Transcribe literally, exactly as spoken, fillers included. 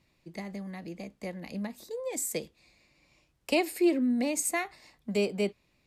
de una vida eterna. Imagínense qué firmeza de, de